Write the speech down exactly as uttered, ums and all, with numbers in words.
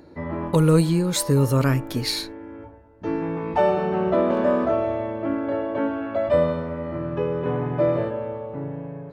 Ολόγιος Θεοδωράκης.